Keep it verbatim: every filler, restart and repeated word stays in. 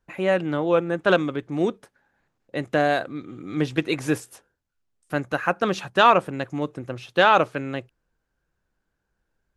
ناحية ان هو ان انت لما بتموت انت م- مش بتكزيست. فانت حتى مش هتعرف انك مت، انت مش هتعرف انك